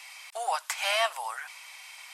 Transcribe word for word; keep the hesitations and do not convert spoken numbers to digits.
Åthävor.